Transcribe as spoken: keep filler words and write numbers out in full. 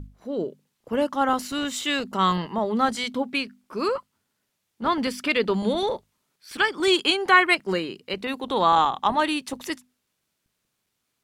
ほう、これから数週間、まあ、同じトピックなんですけれども、slightly indirectly えということはあまり直接